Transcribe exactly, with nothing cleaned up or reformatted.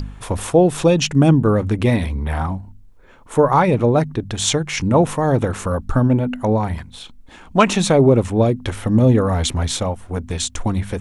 a full-fledged member of the gang now, for I had elected to search no farther for a permanent alliance. Much as I would have liked to familiarize myself with this twenty-fifth